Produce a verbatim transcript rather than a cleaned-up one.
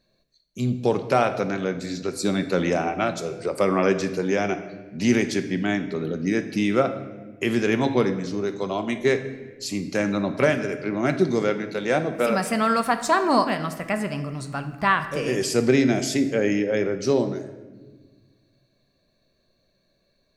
importata nella legislazione italiana, cioè bisogna fare una legge italiana di recepimento della direttiva e vedremo quali misure economiche si intendono prendere. Per il momento il governo italiano... Per... Sì, ma se non lo facciamo le nostre case vengono svalutate. Eh, Sabrina, sì, hai, hai ragione.